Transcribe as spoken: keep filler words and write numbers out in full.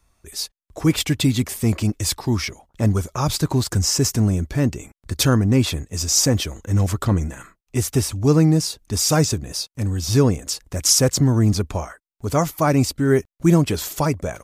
Quick strategic thinking is crucial, and with obstacles consistently impending, determination is essential in overcoming them. It's this willingness, decisiveness, and resilience that sets Marines apart. With our fighting spirit, we don't just fight battles,